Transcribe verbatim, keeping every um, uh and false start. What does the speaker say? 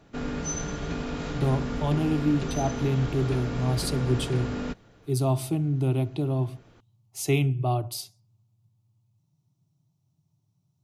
The honorary chaplain to the Master Butcher is often the rector of Saint Bart's.